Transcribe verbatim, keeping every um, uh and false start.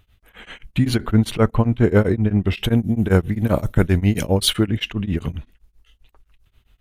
Diese Künstler konnte er in den Beständen der Wiener Akademie ausführlich studieren.